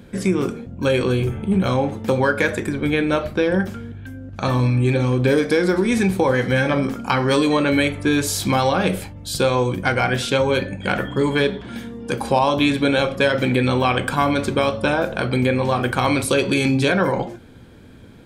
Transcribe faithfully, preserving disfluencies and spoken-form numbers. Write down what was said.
See lately, you know, the work ethic has been getting up there. Um, you know, there, there's a reason for it, man. I'm, I really want to make this my life. So I got to show it, got to prove it. The quality has been up there. I've been getting a lot of comments about that. I've been getting a lot of comments lately in general.